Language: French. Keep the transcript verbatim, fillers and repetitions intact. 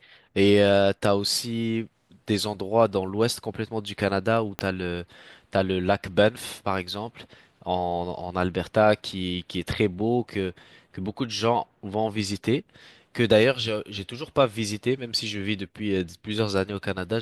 Et euh, t'as aussi des endroits dans l'ouest complètement du Canada où t'as le t'as le lac Banff par exemple en, en Alberta qui qui est très beau que que beaucoup de gens vont visiter. Que d'ailleurs j'ai j'ai toujours pas visité même si je vis depuis euh, plusieurs années au Canada.